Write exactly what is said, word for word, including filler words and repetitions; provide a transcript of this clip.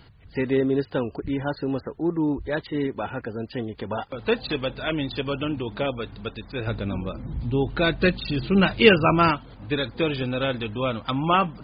sai dai ministan kuɗi Hasu Masa'udu ya ce ba haka zancen yake ba. Ta ce ba ta amince ba don doka ba ta ce haka nan ba. Doka ta ce suna iya zama Director General da Duwano amma